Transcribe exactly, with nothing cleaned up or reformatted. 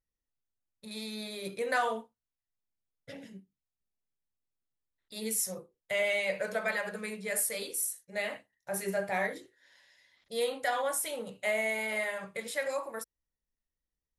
E, e não, isso. É, eu trabalhava do meio-dia às seis, né? Às seis da tarde. E então, assim, é, ele chegou, conversou.